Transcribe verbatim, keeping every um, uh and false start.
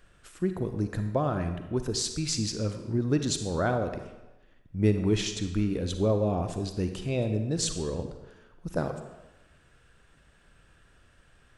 frequently combined with a species of religious morality. Men wish to be as well off as they can in this world without